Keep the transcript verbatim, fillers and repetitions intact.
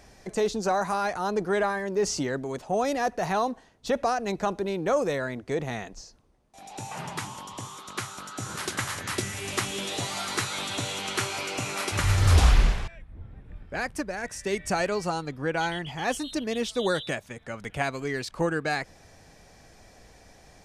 Expectations are high on the gridiron this year, but with Hoyne at the helm, Chip Otten and company know they are in good hands. Back-to-back state titles on the gridiron hasn't diminished the work ethic of the Cavaliers quarterback.